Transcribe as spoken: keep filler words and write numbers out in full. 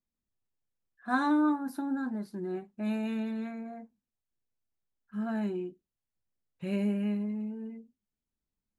ああ、そうなんですね。ええ、はい。へえ。